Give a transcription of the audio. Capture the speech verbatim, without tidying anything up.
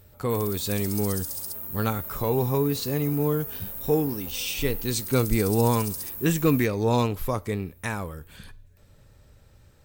co-host anymore. We're not co-hosts anymore. Holy shit, this is gonna be a long, this is gonna be a long fucking hour.